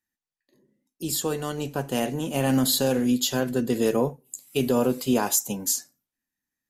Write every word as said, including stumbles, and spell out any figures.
I suoi nonni paterni erano Sir Richard Devereux e Dorothy Hastings.